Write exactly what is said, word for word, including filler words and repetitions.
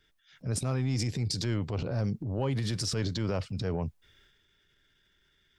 And it's not an easy thing to do, but um, why did you decide to do that from day one?